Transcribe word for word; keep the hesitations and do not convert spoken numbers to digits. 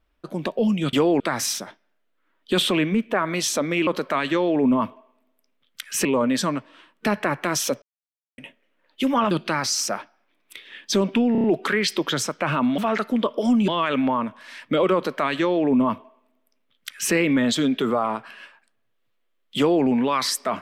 Kunta on jo joulu tässä. Jos oli mitään, missä milotetaan jouluna silloin, niin se on tätä tässä. Jumala on jo tässä. Se on tullut Kristuksessa tähän. Valtakunta on jo maailmaan. Me odotetaan jouluna seimeen syntyvää joulun lasta.